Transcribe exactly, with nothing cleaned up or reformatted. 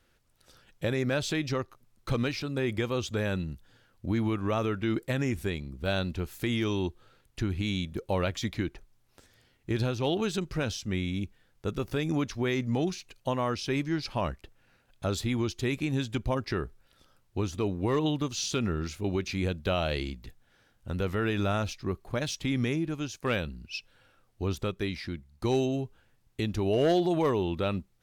Any message or commission they give us then, we would rather do anything than to feel, to heed, or execute. It has always impressed me that the thing which weighed most on our Saviour's heart as he was taking his departure was the world of sinners for which he had died, and the very last request he made of his friends was that they should go into all the world and